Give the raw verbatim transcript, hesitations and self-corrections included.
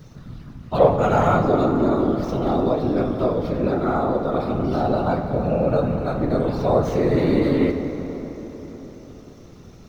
ربنا ظلمنا أنفسنا وإن لم تغفر لنا وترحمنا لنكونن من الخاسرين